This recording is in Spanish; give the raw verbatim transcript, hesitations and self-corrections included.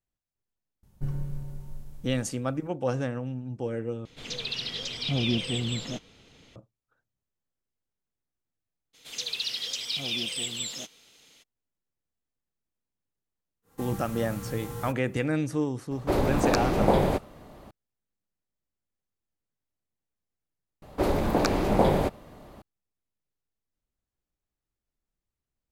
Y encima, tipo, puedes tener un poder Audio técnica, audio técnica. uh, también, sí. Aunque tienen su- sus densidades también.